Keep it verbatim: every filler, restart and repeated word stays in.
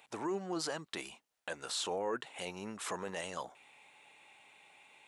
The room was empty, and the sword hanging from a nail.